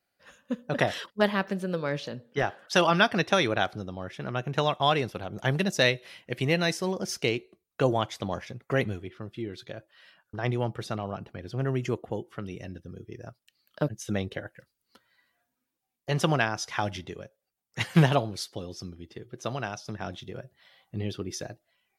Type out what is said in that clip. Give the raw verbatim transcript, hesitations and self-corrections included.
Okay. What happens in The Martian? Yeah. So I'm not going to tell you what happens in The Martian. I'm not going to tell our audience what happens. I'm going to say, if you need a nice little escape, go watch The Martian. Great movie from a few years ago. ninety-one percent on Rotten Tomatoes. I'm going to read you a quote from the end of the movie, though. Okay. It's the main character. And someone asked, how'd you do it? And that almost spoils the movie, too. But someone asked him, how'd you do it? And here's what he said.